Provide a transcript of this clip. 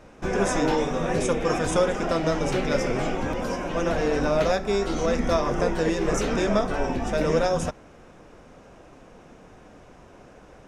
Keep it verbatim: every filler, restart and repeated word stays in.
Y esos profesores que están dando esas clases. Bueno, eh, la verdad que Uruguay está bastante bien en ese tema, ya ha logrado